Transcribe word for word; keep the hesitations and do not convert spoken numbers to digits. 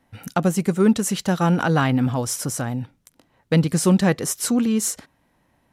Aber sie gewöhnte sich daran, allein im Haus zu sein. Wenn die Gesundheit es zuließ,